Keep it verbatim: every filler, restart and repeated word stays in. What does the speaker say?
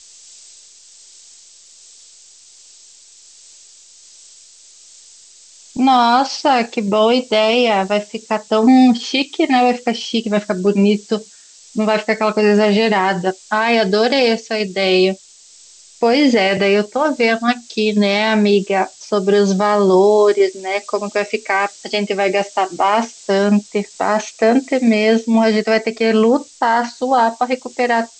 Nossa, que boa ideia! Vai ficar tão chique, né? Vai ficar chique, vai ficar bonito, não vai ficar aquela coisa exagerada. Ai, adorei essa ideia. Pois é, daí eu tô vendo aqui, né, amiga, sobre os valores, né, como que vai ficar. A gente vai gastar bastante, bastante mesmo. A gente vai ter que lutar, suar para recuperar